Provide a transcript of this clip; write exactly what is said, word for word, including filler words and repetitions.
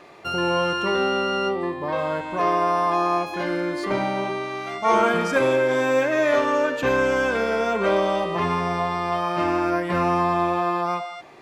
Foretold by prophets old, Isaiah, Jeremiah.